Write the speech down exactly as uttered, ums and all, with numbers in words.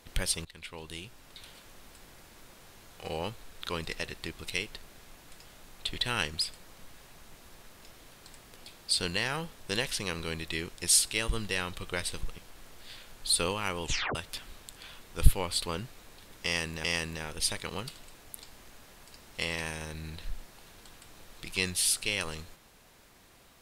pressing Control D, or going to Edit Duplicate two times. So now, the next thing I'm going to do is scale them down progressively. So I will select the first one, and, and now the second one, and begin scaling.